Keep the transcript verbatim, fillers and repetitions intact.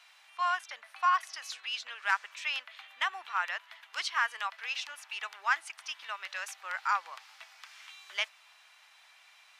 first and fastest regional rapid train, Namo Bharat, which has an operational speed of one hundred sixty kilometers per hour. Let